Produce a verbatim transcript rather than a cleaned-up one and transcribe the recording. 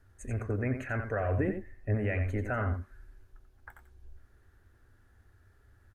including Camp Rowdy and Yankeetown.